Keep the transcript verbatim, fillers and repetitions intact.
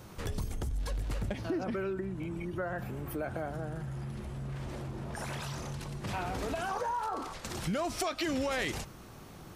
I believe I can fly. I, no, no! No fucking way!